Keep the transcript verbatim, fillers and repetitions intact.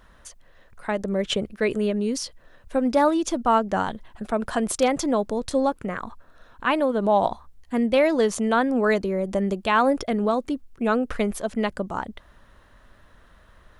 cried the merchant, greatly amused. "From Delhi to Baghdad, and from Constantinople to Lucknow. I know them all, and there lives none worthier than the gallant and wealthy young prince of Nekabad."